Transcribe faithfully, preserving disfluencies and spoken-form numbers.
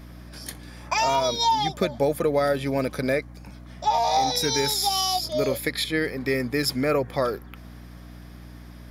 Um, you put both of the wires you want to connect into this little fixture, and then this metal part